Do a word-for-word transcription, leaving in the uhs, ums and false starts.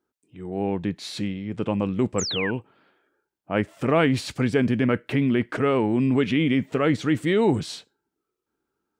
You all did see that on the Lupercal I thrice presented him a kingly crown, which he did thrice refuse.